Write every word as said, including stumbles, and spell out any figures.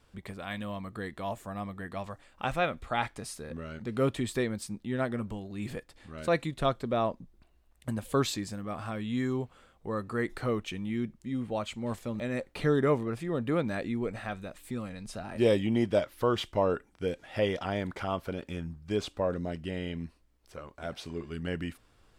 because I know I'm a great golfer and I'm a great golfer. If I haven't practiced it, right. the go-to statements, you're not going to believe it. Right. It's like you talked about in the first season about how you were a great coach and you you watched more film and it carried over. But if you weren't doing that, you wouldn't have that feeling inside. Yeah, you need that first part that, hey, I am confident in this part of my game. So absolutely, maybe